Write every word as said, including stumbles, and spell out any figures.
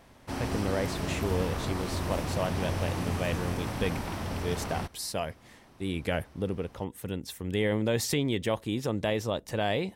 pick in the race for sure. She was quite excited about that Innovator and went big first up. So there you go, a little bit of confidence from there. And those senior jockeys on days like today,